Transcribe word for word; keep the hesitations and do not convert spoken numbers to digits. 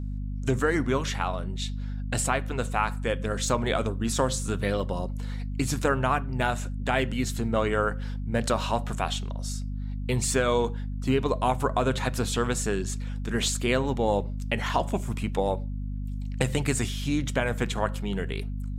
The very real challenge, aside from the fact that there are so many other resources available, is that there are not enough diabetes familiar mental health professionals. And so to be able to offer other types of services that are scalable and helpful for people, I think is a huge benefit to our community.